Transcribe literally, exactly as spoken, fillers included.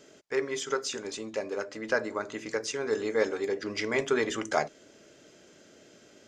Per misurazione si intende l'attività di quantificazione del livello di raggiungimento dei risultati.